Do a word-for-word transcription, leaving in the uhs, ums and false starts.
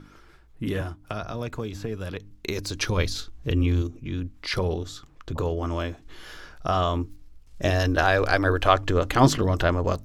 Yeah, I, I like how you say that. It, it's a choice, and you you chose to go one way. Um, and I, I remember talking to a counselor one time about